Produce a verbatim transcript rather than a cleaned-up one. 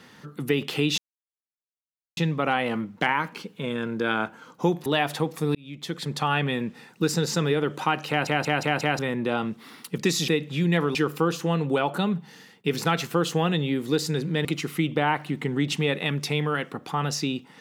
vacation, but I am back and uh, hope left. Hopefully you took some time and listened to some of the other podcasts. And um, if this is that you never your first one, welcome. If it's not your first one and you've listened to many, get your feedback, you can reach me at mtamer at proponisi